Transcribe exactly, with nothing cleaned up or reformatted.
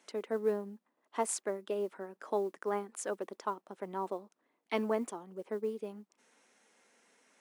entered her room, Hesper gave her a cold glance over the top of her novel, and went on with her reading.